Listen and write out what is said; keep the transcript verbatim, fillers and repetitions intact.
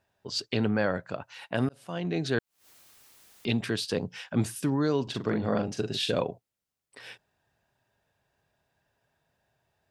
in America. And the findings are interesting. I'm thrilled to bring her onto the show.